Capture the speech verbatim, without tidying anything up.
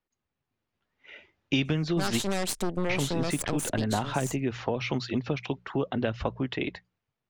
Ebenso sichert das Forschungsinstitut eine nachhaltige Forschungsinfrastruktur an der Fakultät.